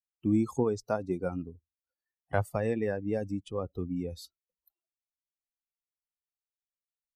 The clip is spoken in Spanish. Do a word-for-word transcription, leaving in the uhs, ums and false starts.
tu hijo está llegando. Rafael le había dicho a Tobías.